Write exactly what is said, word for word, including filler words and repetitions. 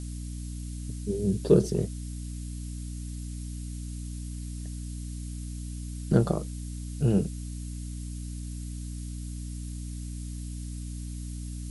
うん、そうですね。なんか、うん。